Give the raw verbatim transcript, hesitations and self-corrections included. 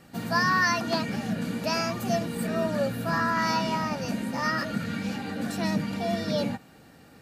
Fire, dancing through fire, it's a champion.